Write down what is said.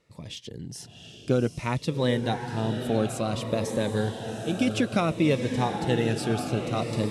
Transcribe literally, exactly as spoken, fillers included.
questions. Go to patchofland.com forward slash best ever and get your copy of the top ten answers to the top ten